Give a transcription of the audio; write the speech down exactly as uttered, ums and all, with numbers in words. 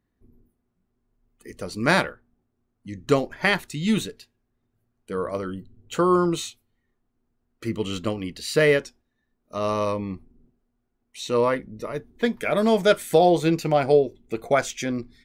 It doesn't matter. You don't have to use it. There are other terms. People just don't need to say it. Um, so I, I think, I don't know if that falls into my whole, the question